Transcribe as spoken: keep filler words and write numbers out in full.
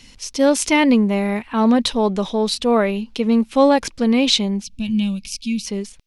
Still standing there, Alma told the whole story, giving full explanations but no excuses.